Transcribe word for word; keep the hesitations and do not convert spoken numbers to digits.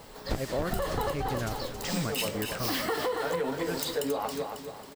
I've already taken up too much of your time.